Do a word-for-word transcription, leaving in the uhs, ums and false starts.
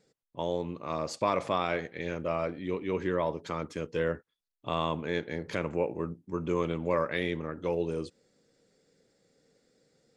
on uh, Spotify, and uh, you'll you'll hear all the content there, um, and, and kind of what we're we're doing and what our aim and our goal is.